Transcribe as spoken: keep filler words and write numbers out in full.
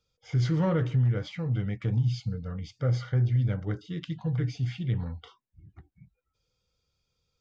C'est souvent l'accumulation de mécanismes dans l'espace réduit d'un boîtier qui complexifie les montres.